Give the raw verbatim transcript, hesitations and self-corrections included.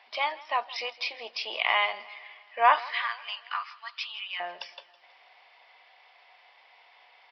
dense subjectivity and rough handling of materials.